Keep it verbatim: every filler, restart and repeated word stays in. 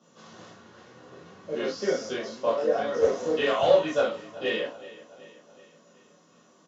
There's six fucking things. Yeah, all of these have. Yeah, yeah.